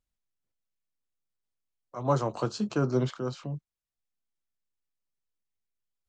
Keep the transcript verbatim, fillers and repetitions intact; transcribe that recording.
Ah, moi, j'en pratique euh, de la musculation.